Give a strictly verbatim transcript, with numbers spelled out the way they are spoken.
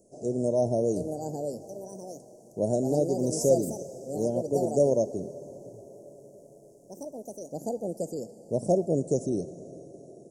ابن راهويه وهناد بن السري ويعقوب الدورقي وخلق كثير وخلق كثير